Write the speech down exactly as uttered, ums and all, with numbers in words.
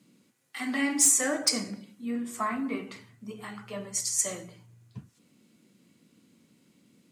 "And I'm certain you'll find it," the alchemist said.